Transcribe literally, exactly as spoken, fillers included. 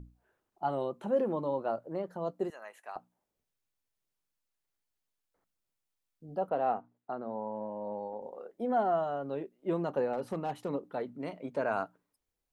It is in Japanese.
あの、食べるものがね、変わってるじゃないすか。だから、あの、今の世ん中ではそんな人のがいね、いたら